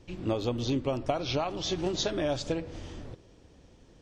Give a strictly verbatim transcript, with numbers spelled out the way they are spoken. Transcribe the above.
Nós vamos implantar já no segundo semestre